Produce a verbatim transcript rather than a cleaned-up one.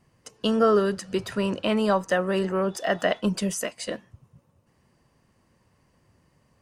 Inglewood between any of the railroads at the intersection.